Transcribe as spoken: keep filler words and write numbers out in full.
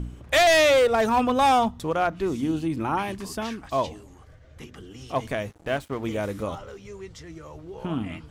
Hey, like Home Alone. So what I do? Use these lines or something? Oh. Okay, that's where we gotta go. Hmm.